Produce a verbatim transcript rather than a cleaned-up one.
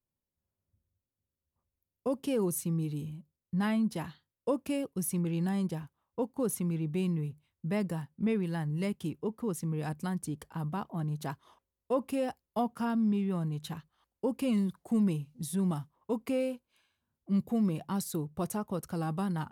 Oke osimiri Niger, Oke osimiri Niger, Oke osimiri Benue, Berger, Maryland, Lekki, Oke osimiri Atlantic, Aba, Onitsha, Oke ọka mmiri Onitsha, Oke nkume Zuma, Oke nkume Aso, Port Harcourt, Calabar na